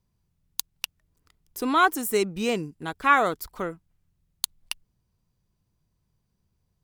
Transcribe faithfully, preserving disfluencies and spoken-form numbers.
Tomatoes ebien na carrot kor.